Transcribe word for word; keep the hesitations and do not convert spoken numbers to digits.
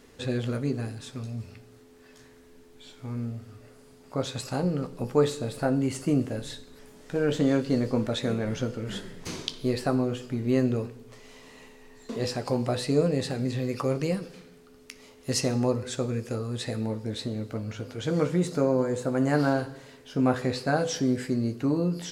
Esa es la vida, son, son cosas tan opuestas, tan distintas, pero el Señor tiene compasión de nosotros y estamos viviendo esa compasión, esa misericordia, ese amor, sobre todo ese amor del Señor por nosotros. Hemos visto esta mañana su majestad, su infinitud,